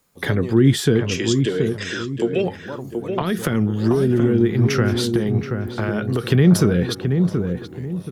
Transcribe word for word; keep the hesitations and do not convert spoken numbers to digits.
kind of research is doing. But what, but what I found really, really interesting uh, looking into this, looking into this,